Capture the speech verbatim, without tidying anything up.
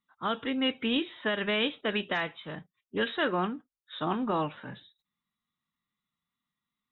El primer pis serveix d'habitatge i el segon són golfes.